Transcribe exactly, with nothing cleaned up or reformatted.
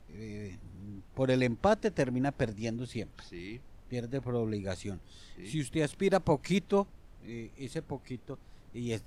eh, por el empate termina perdiendo siempre. Sí. Pierde por obligación. Sí. Si usted aspira poquito, eh, ese poquito, y es,